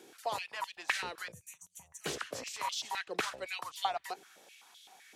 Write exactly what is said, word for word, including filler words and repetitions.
Fine, never desiring. She said she like a muffin, I was right up my